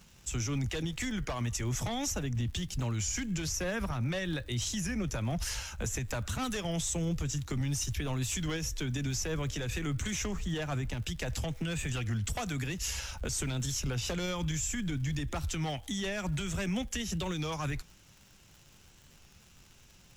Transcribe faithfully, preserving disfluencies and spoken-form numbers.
Ce jaune canicule par Météo France avec des pics dans le sud de Sèvres, à Melle et Hizé notamment. C'est à Prin-des-Rançons, petite commune située dans le sud-ouest des Deux-Sèvres, qu'il a fait le plus chaud hier avec un pic à trente-neuf virgule trois degrés. Ce lundi, la chaleur du sud du département hier devrait monter dans le nord avec